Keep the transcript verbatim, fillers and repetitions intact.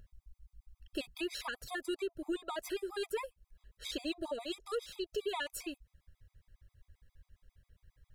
কেকের স্বাদটা যদি ভুল বাছাই হয়ে যায় সেই ভয়ে তো সিটিয়ে আছি।